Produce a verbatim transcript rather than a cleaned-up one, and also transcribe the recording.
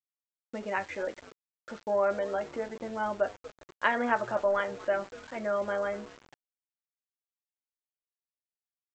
we can actually like perform and like do everything well, but I only have a couple lines, so I know all my lines.